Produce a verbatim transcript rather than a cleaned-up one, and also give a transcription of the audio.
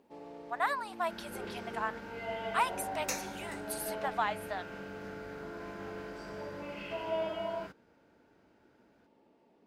When I leave my kids in kindergarten, I expect you to supervise them.